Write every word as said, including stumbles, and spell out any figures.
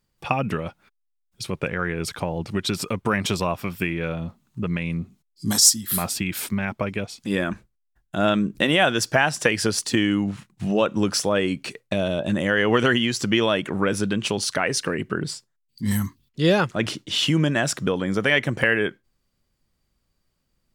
Padra is what the area is called, which is uh, branches off of the uh, the main Massif. Massif map, I guess. Yeah. Um, and yeah, this pass takes us to what looks like uh, an area where there used to be like residential skyscrapers. Yeah. Yeah. Like human-esque buildings. I think I compared it